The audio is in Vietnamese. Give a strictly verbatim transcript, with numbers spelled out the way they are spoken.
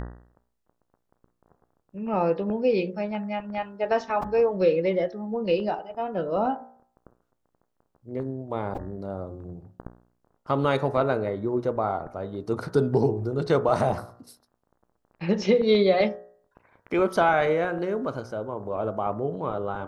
Đúng rồi, tôi muốn cái gì cũng phải nhanh nhanh nhanh cho nó xong cái công việc đi để tôi không có nghĩ ngợi tới nó nữa. Nhưng mà ờ, hôm nay không phải là ngày vui cho bà, tại vì tôi có tin buồn tôi nói cho bà. Chứ gì vậy? Cái website á, nếu mà thật sự mà gọi là bà muốn mà làm